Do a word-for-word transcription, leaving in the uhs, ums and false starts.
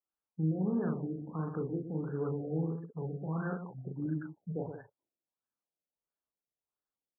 Many of these compositions were named in honor of the Greek god.